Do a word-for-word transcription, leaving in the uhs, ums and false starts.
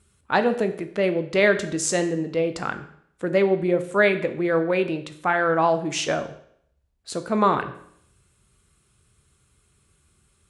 I don't think that they will dare to descend in the daytime, for they will be afraid that we are waiting to fire at all who show. So come on."